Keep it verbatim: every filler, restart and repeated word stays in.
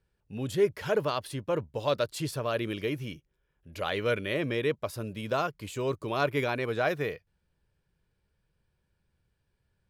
مجھے گھر واپسی پر بہت اچھی سواری مل گئی تھی۔ ڈرائیور نے میرے پسندیدہ کشور کمار کے گانے بجائے تھے۔